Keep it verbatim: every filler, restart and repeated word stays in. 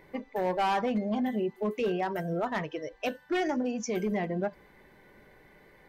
പോകാതെ ഇങ്ങനെ റീപോർട്ട് ചെയ്യാമെന്നതാണ് കാണിക്കുന്നത്. എപ്പോഴും നമ്മൾ ഈ ചെടി നടുമ്പോൾ